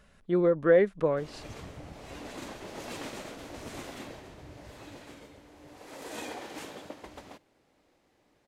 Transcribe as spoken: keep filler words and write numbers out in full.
You were brave, boys.